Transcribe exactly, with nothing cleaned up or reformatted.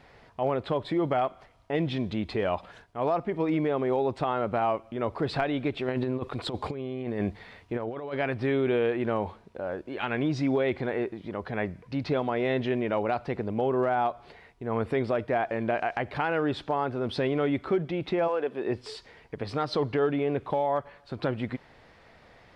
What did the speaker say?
I want to talk to you about engine detail. Now, a lot of people email me all the time about, you know, Chris, how do you get your engine looking so clean? And, you know, what do I got to do to, you know, uh, on an easy way, can I, you know, can I detail my engine, you know, without taking the motor out, you know, and things like that. And I, I kind of respond to them saying, you know, you could detail it if it's, if it's not so dirty in the car. Sometimes you could